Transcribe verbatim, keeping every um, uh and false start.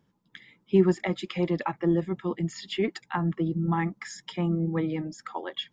He was educated at the Liverpool Institute and the Manx King William's College.